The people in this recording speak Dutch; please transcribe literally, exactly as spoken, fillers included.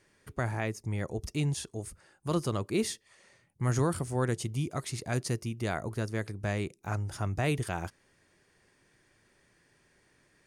beschikbaarheid, meer opt-ins of wat het dan ook is. Maar zorg ervoor dat je die acties uitzet die daar ook daadwerkelijk bij aan gaan bijdragen.